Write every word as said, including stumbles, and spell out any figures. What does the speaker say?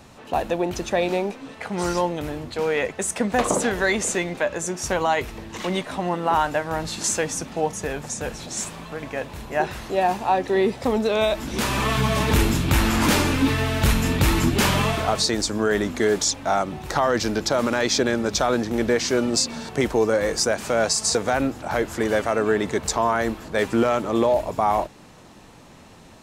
Like the winter training. Come along and enjoy it. It's competitive racing, but it's also like when you come on land, everyone's just so supportive, so it's just really good, yeah. Yeah, I agree. Come and do it. I've seen some really good um, courage and determination in the challenging conditions. People that it's their first event, hopefully they've had a really good time. They've learnt a lot about